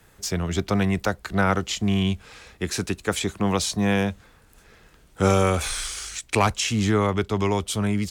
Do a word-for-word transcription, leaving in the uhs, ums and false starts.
No, že to není tak náročný, jak se teďka všechno vlastně uh, tlačí, že jo, aby to bylo co nejvíc